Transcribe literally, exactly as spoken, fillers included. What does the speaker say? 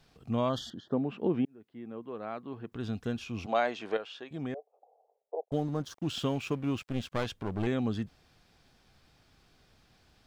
Nós estamos ouvindo aqui na Eldorado representantes dos mais diversos segmentos propondo uma discussão sobre os principais problemas e